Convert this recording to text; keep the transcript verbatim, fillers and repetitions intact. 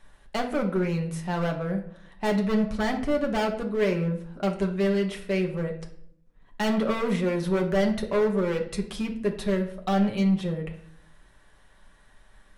Evergreens, however, had been planted about the grave of the village favorite, and osiers were bent over it to keep the turf uninjured.